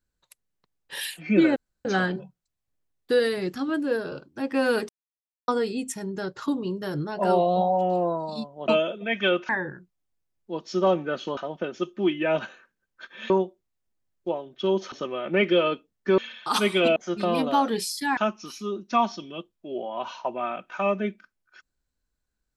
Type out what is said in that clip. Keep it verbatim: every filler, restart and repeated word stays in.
越越南，丑。对，他们的那个包了一层的透明的那个一哦，我的那个块儿，我知道你在说肠粉是不一样的。广州什么那个那个知里面包道了，着馅儿。它只是叫什么果，好吧？它那个